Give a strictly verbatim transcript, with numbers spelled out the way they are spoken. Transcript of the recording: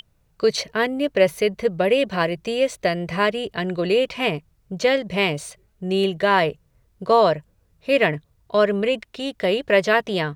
कुछ अन्य प्रसिद्ध बड़े भारतीय स्तनधारी अनगुलेट हैं जल भैंस, नीलगाय, गौर, हिरण और मृग की कई प्रजातियाँ।